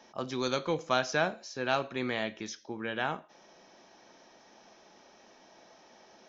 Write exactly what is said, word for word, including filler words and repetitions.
El jugador que ho faci serà el primer a qui es cobrarà